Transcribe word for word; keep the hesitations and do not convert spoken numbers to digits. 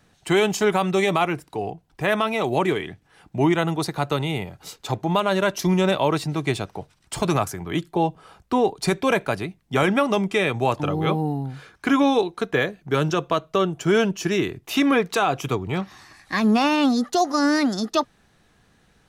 조연출 감독의 말을 듣고 대망의 월요일 모이라는 곳에 갔더니 저뿐만 아니라 중년의 어르신도 계셨고 초등학생도 있고 또 제 또래까지 열 명 넘게 모았더라고요. 오. 그리고 그때 면접 봤던 조연출이 팀을 짜주더군요. 아, 네, 이쪽은 이쪽